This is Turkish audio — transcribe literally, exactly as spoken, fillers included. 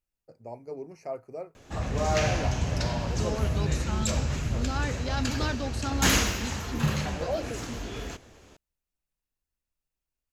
damga vurmuş şarkılar. Doğru, doksan. Bunlar yani bunlar doksanlar.